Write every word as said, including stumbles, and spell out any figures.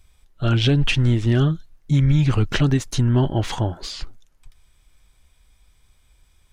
Un jeune Tunisien immigre clandestinement en France.